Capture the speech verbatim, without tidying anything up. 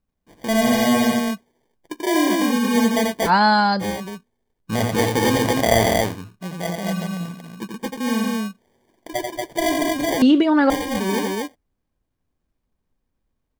Ado. E bem um negócio.